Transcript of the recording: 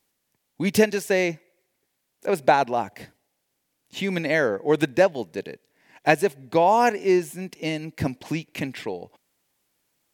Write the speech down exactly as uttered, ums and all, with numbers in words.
We tend to say, that was bad luck, human error, or the devil did it, as if God isn't in complete control.